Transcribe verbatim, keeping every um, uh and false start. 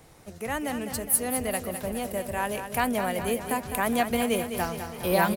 Grande annunciazione della compagnia teatrale Cagna Maledetta, Cagna Benedetta. E anche